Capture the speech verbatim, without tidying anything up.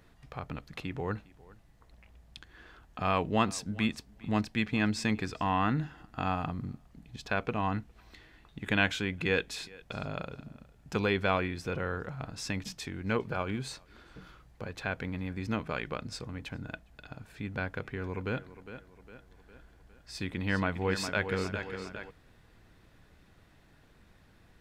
popping up the keyboard. Uh, once beats, once B P M sync is on, um, you just tap it on. You can actually get uh, delay values that are uh, synced to note values by tapping any of these note value buttons. So let me turn that uh, feedback up here a little bit, so you can hear my voice echoed